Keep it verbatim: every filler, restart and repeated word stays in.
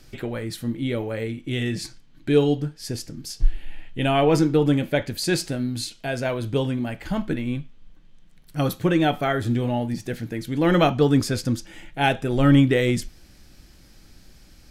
takeaways from E O A is build systems. You know, I wasn't building effective systems as I was building my company. I was putting out fires and doing all these different things. We learn about building systems at the learning days.